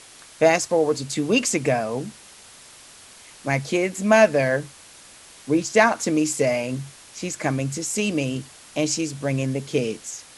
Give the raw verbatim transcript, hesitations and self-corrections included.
Fast forward to two weeks ago, my kid's mother reached out to me saying she's coming to see me and she's bringing the kids.